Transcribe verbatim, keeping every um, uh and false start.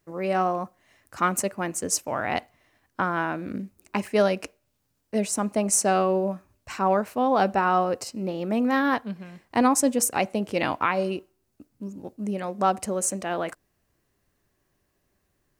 real consequences for it. Um, I feel like there's something so powerful about naming that. Mm-hmm. And also just, I think, you know, I, you know, love to listen to like